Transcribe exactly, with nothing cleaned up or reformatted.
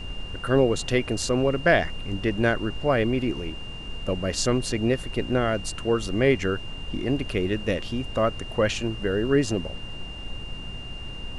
The colonel was taken somewhat aback and did not reply immediately, though by some significant nods towards the major he indicated that he thought the question very reasonable.